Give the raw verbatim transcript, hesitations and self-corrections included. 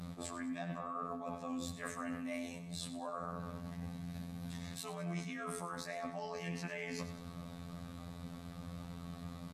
remember what those different names were. So when we hear, for example, in today's